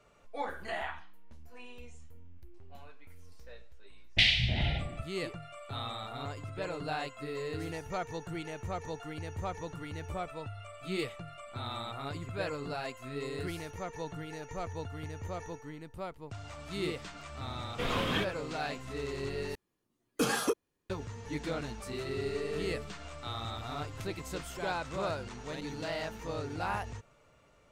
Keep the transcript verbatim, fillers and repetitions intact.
Order now! Please? Only because you said please. Yeah. Uh-huh. You better like this. Green and purple, green and purple, green and purple, green and purple. Yeah. Uh-huh. You better like this. Green and purple, green and purple, green and purple, green and purple. Yeah. Uh-huh. You better like this. You're gonna dig. Yeah. Uh-huh. Click and subscribe button when you laugh a lot.